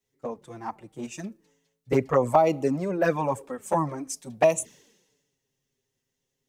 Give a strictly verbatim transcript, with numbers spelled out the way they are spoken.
to an application. They provide the new level of performance to best